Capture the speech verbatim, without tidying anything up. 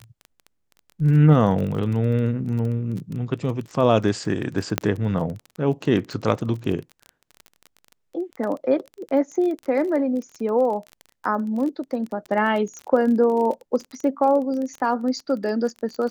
Não, eu não, não- nunca tinha ouvido falar desse, desse termo, não. É o quê? Se trata do quê? Então, ele- esse termo ele iniciou há muito tempo atrás, quando os psicólogos estavam estudando as pessoas